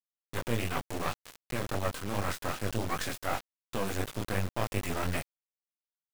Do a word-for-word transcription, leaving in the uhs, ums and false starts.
ja pelin avulla kertovat Norasta ja Tuumaksesta toiset, kuten pattitilanne.